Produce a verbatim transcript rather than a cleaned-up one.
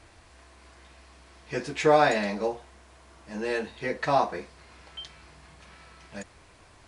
hit the triangle, and then hit copy.